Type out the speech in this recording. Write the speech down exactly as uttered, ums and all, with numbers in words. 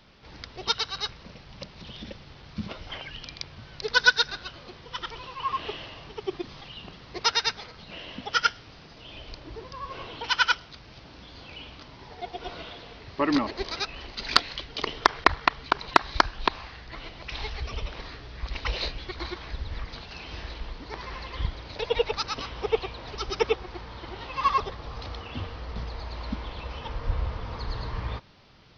Buttermilk.